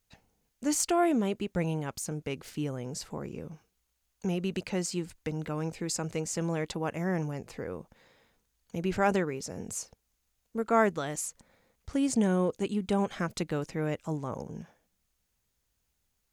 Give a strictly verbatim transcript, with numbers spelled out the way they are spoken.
This story might be bringing up some big feelings for you. Maybe because you've been going through something similar to what Aaron went through. Maybe for other reasons. Regardless, please know that you don't have to go through it alone.